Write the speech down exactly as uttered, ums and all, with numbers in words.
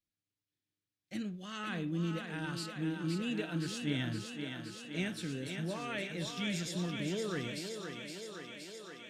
And why, we need to ask, we, we need to understand, answer this. Why is Jesus more glorious